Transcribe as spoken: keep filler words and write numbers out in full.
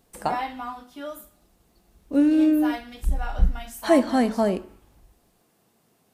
red molecules inside, mix it out with my salt. はいはいはい。